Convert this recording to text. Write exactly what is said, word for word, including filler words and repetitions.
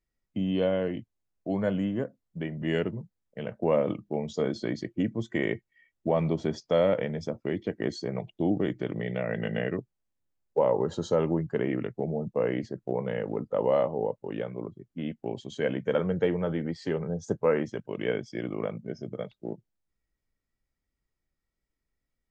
y hay una liga de invierno en la cual consta de seis equipos que cuando se está en esa fecha, que es en octubre y termina en enero, wow, eso es algo increíble, cómo el país se pone vuelta abajo apoyando los equipos, o sea, literalmente hay una división en este país, se podría decir, durante ese transcurso.